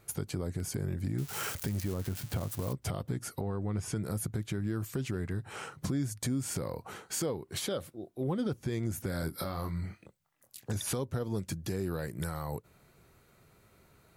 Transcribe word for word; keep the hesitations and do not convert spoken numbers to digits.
that you'd like us to interview, things you'd like us to talk about, topics, or want to send us a picture of your refrigerator, please do so. So, Chef, one of the things that um, is so prevalent today right now